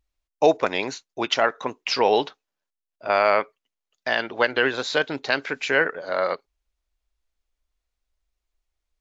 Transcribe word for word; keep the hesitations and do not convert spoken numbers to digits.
openings which are controlled, uh, and when there is a certain temperature, uh,